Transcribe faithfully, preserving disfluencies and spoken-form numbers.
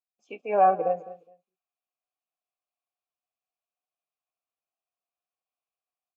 Muchísimas gracias.